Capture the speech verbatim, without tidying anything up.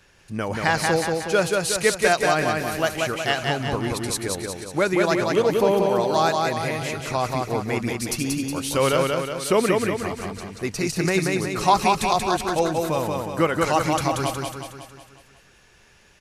No, no hassle, hassle. Just, just skip, skip that, that line and flex your at-home barista skills. Whether you like a little foam or a lot, enhance your coffee or maybe tea or soda. So many, so many options. They taste amazing with Coffee Toppers Cold Foam. Go to Coffee Toppers.